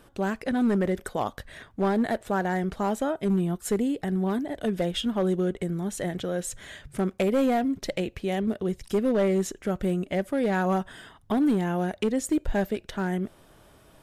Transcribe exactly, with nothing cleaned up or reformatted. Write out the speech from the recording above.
Black and Unlimited Clock, one at Flatiron Plaza in New York City and one at Ovation Hollywood in Los Angeles, from eight a.m. to eight p.m. with giveaways dropping every hour. On the hour, it is the perfect time